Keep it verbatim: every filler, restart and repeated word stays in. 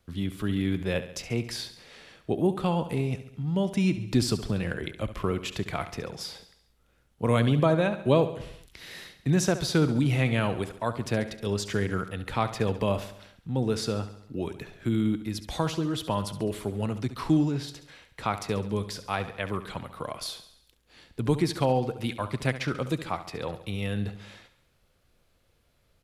review for you that takes what we'll call a multidisciplinary approach to cocktails. What do I mean by that? Well, in this episode, we hang out with architect, illustrator, and cocktail buff Melissa Wood, who is partially responsible for one of the coolest cocktail books I've ever come across. The book is called The Architecture of the Cocktail, and